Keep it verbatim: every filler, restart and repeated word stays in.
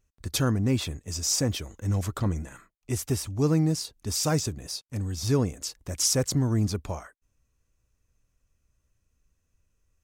Determination is essential in overcoming them. It's this willingness, decisiveness, and resilience that sets Marines apart.